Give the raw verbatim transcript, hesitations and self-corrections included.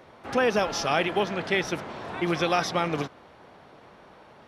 Players outside, it wasn't a case of he was the last man. There was